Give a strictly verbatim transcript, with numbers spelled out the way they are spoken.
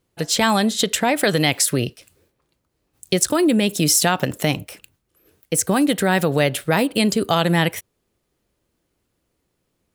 A challenge to try for the next week. It's going to make you stop and think. It's going to drive a wedge right into automatic